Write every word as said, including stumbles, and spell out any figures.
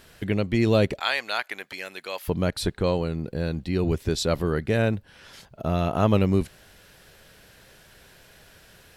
They're going to be like, I am not going to be on the Gulf of Mexico and, and deal with this ever again. Uh, I'm going to move